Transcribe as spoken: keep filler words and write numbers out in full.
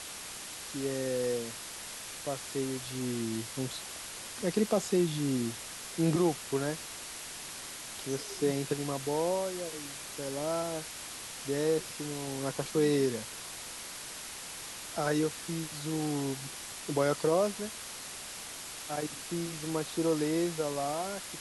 que é passeio de... aquele passeio de... em grupo, né? Que você entra em uma boia e vai lá, desce no, na cachoeira. Aí eu fiz o, o boia cross, né? Aí fiz uma tirolesa lá, que